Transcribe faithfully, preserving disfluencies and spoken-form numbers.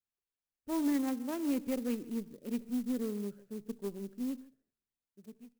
Полное название первой из рецензируемых Салтыковым книг записано